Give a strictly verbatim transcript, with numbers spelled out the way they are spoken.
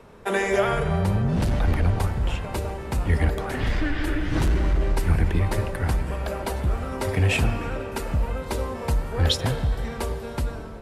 I'm gonna watch. You're gonna play. You wanna be a good girl. You're gonna show me. Understand?